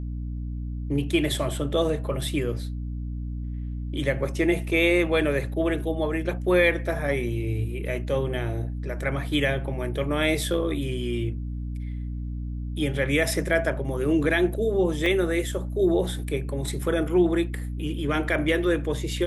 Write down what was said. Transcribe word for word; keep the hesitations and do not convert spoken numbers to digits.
ni quiénes son, son todos desconocidos. Y la cuestión es que, bueno, descubren cómo abrir las puertas, hay, hay toda una, la trama gira como en torno a eso y, y en realidad se trata como de un gran cubo lleno de esos cubos que como si fueran Rubik y, y van cambiando de posición